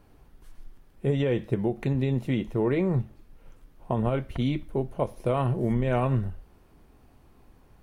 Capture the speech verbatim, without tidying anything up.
Geitebukken din tvitoling, han har pip og patta om igjen.